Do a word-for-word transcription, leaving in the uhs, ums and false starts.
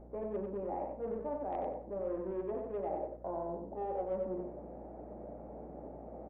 then you'll see like, so because like, the you just feel like, um, go overseas.